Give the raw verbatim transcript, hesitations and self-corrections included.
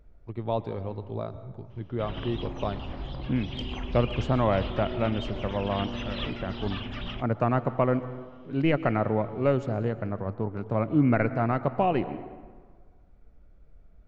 Turkin valtiojohdolta tulee nykyään viikoittain. Hmm. Tarvitko sanoa, että lännessä tavallaan ikään kuin annetaan aika paljon liekanarua, löysää liekanarua Turkille, tavallaan ymmärretään aika paljon?